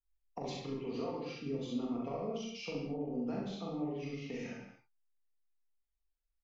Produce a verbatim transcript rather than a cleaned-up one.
Els protozous i els nematodes són molt abundants en la rizosfera.